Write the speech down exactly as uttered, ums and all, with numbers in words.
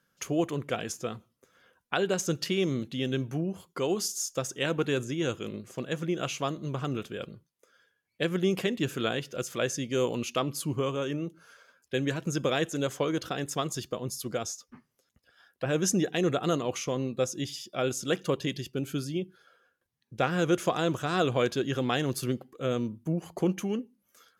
Tod und Geister. All das sind Themen, die in dem Buch Ghosts, das Erbe der Seherin von Evelyn Aschwanden behandelt werden. Evelyn kennt ihr vielleicht als fleißige und Stammzuhörerin, denn wir hatten sie bereits in der Folge dreiundzwanzig bei uns zu Gast. Daher wissen die ein oder anderen auch schon, dass ich als Lektor tätig bin für sie. Daher wird vor allem Rahel heute ihre Meinung zu dem ähm, Buch kundtun.